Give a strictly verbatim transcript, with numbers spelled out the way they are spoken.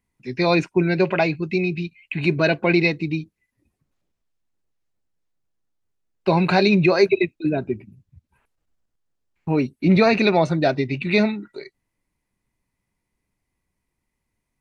थे, और स्कूल में तो पढ़ाई होती नहीं थी क्योंकि बर्फ पड़ी रहती थी। तो हम खाली इंजॉय के लिए स्कूल जाते थे। वही इंजॉय के लिए मौसम जाते थे क्योंकि हम